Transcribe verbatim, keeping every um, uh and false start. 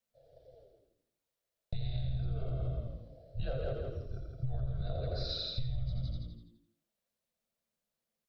And uh, yeah, yeah, north of Alex.